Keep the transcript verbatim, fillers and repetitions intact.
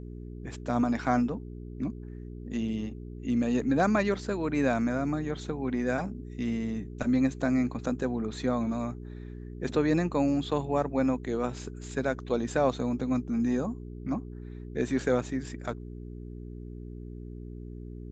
está manejando, ¿no? Y, y me, me da mayor seguridad, me da mayor seguridad y también están en constante evolución, ¿no? Esto vienen con un software, bueno, que va a ser actualizado, según tengo entendido, ¿no? Es decir, se va a ir